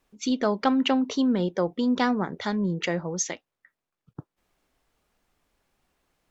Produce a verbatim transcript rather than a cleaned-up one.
知道金鐘添美道邊間雲吞麵最好食